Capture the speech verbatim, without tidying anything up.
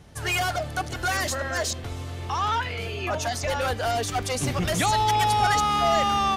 The other, the flash, the flash. Oh, I tried to get into a uh, sharp chase, but missed. Yo!